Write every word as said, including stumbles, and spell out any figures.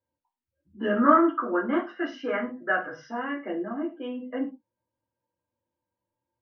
De man koe net foarsjen dat de saken neitiid in